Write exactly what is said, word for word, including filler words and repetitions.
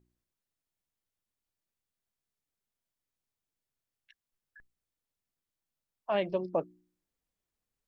हाँ एकदम पक